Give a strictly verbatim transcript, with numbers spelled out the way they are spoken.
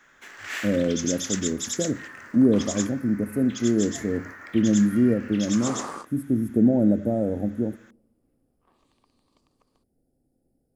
euh, de la fraude sociale, où euh, par exemple une personne peut être pénalisée euh, pénalement puisque justement elle n'a pas euh, rempli